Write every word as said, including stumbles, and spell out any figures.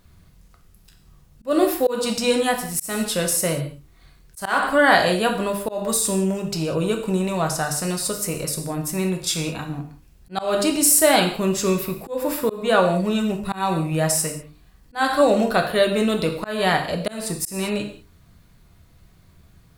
Bonofoɔ gyidie ne atete kyerɛ sɛ saa koro a ɛyɛ bonofoɔ bosom mu deɛ ɔyɛ kunini wɔ asase no so te asubɔnten no kyiri ano. Na wɔgye di sɛ nkontromfikuo foforɔ bi a wɔn ho yɛ hu paa wɔ wiase na aka wɔn mu kakra bi no de kwaeɛ a ɛda nsutene ne